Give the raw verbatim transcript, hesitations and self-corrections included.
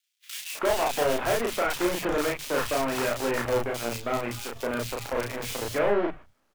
Got that ball headed back into the mix. There's Barney, uh, Liam Hogan, and Manny's just been able to put it in for the goal.